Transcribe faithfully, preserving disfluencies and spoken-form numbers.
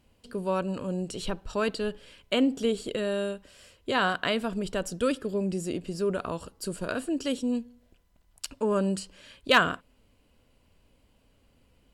geworden und ich habe heute endlich äh, ja einfach mich dazu durchgerungen, diese Episode auch zu veröffentlichen. Und ja,